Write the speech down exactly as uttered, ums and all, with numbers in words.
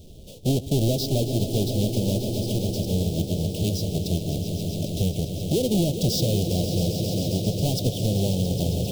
We appear less likely to face major life consequences than would be in the case of a taker. What do we have to say about the, the prospects for a long